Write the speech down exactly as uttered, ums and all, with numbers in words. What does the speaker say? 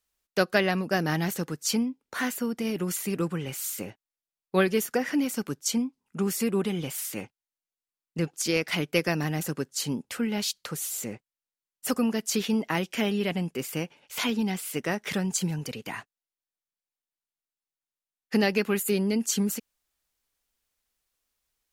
떡갈나무가 많아서 붙인 파소데 로스 로블레스, 월계수가 흔해서 붙인 로스 로렐레스, 늪지에 갈대가 많아서 붙인 툴라시토스, 소금같이 흰 알칼리라는 뜻의 살리나스가 그런 지명들이다. 흔하게 볼 수 있는 짐승